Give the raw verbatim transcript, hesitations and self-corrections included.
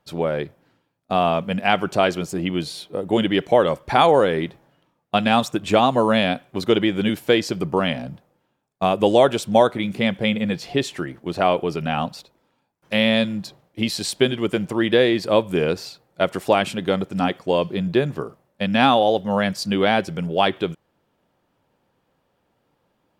way um, and advertisements that he was uh, going to be a part of. Powerade announced that Ja Morant was going to be the new face of the brand. Uh, the largest marketing campaign in its history was how it was announced. And he's suspended within three days of this after flashing a gun at the nightclub in Denver. And now all of Morant's new ads have been wiped of